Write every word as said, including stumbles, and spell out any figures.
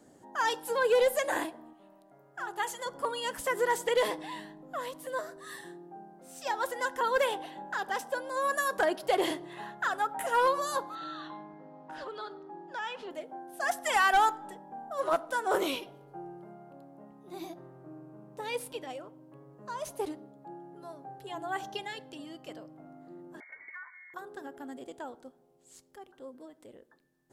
あいつを許せない。私の婚約者面してるあいつの幸せな顔で私とのうのうと生きてるあの顔をこのナイフで刺してやろうって思ったのに。ねえ、大好きだよ、愛してる。もうピアノは弾けないって言うけど、あ、あんたが奏でてた音しっかりと覚えてる。